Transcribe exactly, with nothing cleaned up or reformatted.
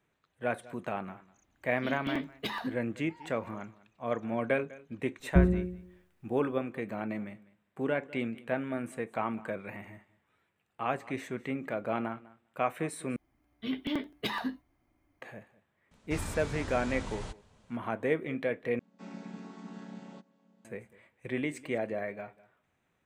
Rajputana. Cameraman Ranjit Chauhan और model Diksha ji बोलबम के गाने में पूरा टीम तन मन से काम कर रहे हैं। आज की शूटिंग का गाना काफ़ी सुंदर है। इस सभी गाने को महादेव एंटरटेनमेंट से रिलीज किया जाएगा।